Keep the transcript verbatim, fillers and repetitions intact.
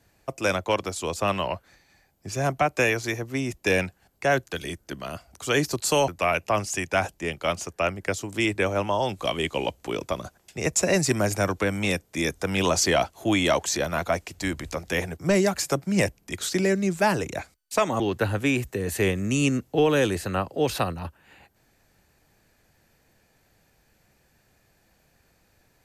Atlena Cortesua sanoo, niin sehän pätee jo siihen viihteen käyttöliittymään. Kun sä istut sohvalla tai tanssii tähtien kanssa tai mikä sun viihdeohjelma onkaan viikonloppuiltana, niin et sä ensimmäisenä rupea miettimään, että millaisia huijauksia nämä kaikki tyypit on tehnyt. Me ei jakseta miettiä, koska sillä ei ole niin väliä. Sama kuuluu tähän viihteeseen niin oleellisena osana,